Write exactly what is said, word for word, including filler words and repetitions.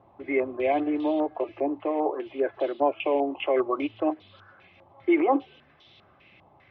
Bien de ánimo, contento, el día está hermoso, un sol bonito y bien.